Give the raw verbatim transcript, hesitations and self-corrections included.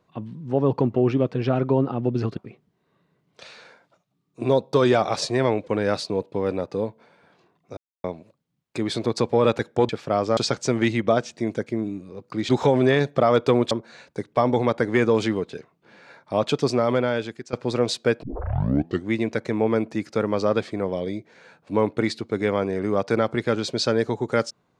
a vo veľkom používa ten žargón a vôbec ho trpí? No to ja asi nemám úplne jasnú odpoveď na to. Keby som to chcel povedať, tak poďte fráza, že sa chcem vyhýbať tým takým klišé duchovne, práve tomu, čo, tak Pán Boh ma tak viedol v živote. Ale čo to znamená, je, že keď sa pozriem späť, tak vidím také momenty, ktoré ma zadefinovali v mojom prístupe k evanjeliu. A to je napríklad, že sme sa niekoľkokrát